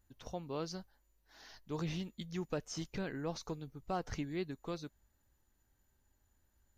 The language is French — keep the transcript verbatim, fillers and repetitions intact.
de thrombose d'origine idiopathique lorsqu'on ne peut pas attribuer de cause